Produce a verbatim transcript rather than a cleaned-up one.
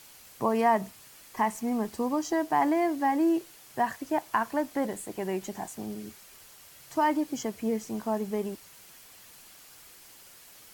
باید تصمیم تو باشه، بله، ولی وقتی که عقلت برسه که داری چه تصمیم میگیری. تو اگه پیش پیرسینگ کاری بری